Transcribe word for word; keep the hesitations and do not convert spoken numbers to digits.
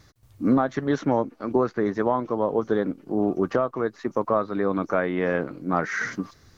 Znači, mi smo goste iz Ivankova ovdje u, u Čakovec i pokazali ono kaj je naš